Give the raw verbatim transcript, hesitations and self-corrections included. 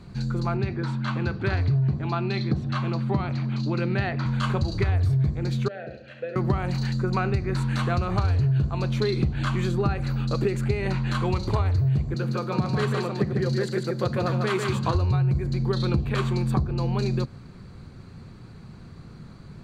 Cause my niggas in the back and my niggas in the front with a Mac, couple gas and a strap. Better run, cause my niggas down the hunt. I'ma treat you just like a pigskin, go and punt. Get the fuck on my face, I'ma pick up your bitch, get the fuck on her face. All of my niggas be gripping them case, we ain't talking no money. The